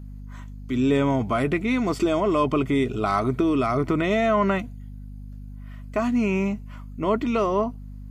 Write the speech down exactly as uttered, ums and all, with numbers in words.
పిల్లేమో బయటకి, ముసలేమో లోపలికి లాగుతూ లాగుతూనే ఉన్నాయి. కానీ నోటిలో